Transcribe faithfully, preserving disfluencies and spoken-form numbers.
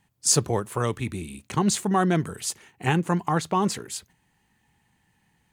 Support for O P B comes from our members and from our sponsors.